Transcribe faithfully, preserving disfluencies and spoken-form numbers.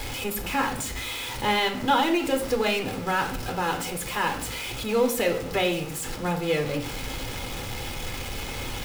his cat. Um, not only does Dwayne rap about his cat, he also bathes Ravioli.